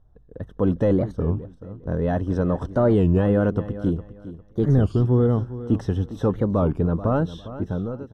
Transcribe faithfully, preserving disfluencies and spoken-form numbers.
πολυτέλεια αυτό. Δηλαδή άρχιζαν οκτώ ή εννιά η ώρα τοπική. Ναι, αυτό είναι φοβερό. Και ήξερες ότι σε όποια μπαρ και να πας, πιθανότατα